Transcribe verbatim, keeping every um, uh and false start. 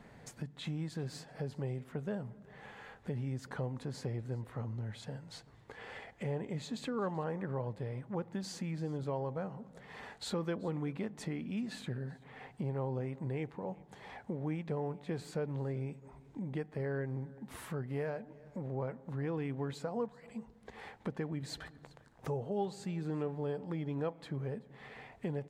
that Jesus has made for them, that he has come to save them from their sins. And it's just a reminder all day what this season is all about, so that when we get to Easter, you know, late in April, we don't just suddenly get there and forget what really we're celebrating, but that we've spent the whole season of Lent leading up to it in a